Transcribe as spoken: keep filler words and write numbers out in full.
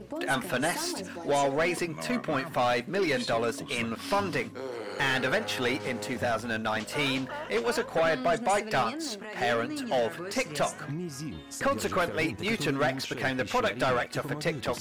and finessed while raising two point five million dollars in funding. And eventually, in two thousand nineteen, it was acquired by ByteDance, parent of TikTok. Consequently, Newton Rex became the product director for TikTok's